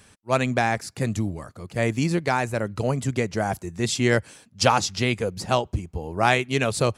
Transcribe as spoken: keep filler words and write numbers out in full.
running backs can do work, okay? These are guys that are going to get drafted this year. Josh Jacobs help people, right? You know, so